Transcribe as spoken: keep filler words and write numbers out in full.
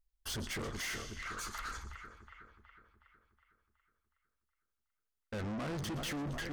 the church. A multitude